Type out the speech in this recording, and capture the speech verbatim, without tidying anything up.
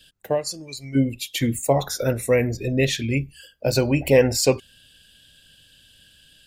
Carlson was moved to Fox and Friends initially as a weekend sub.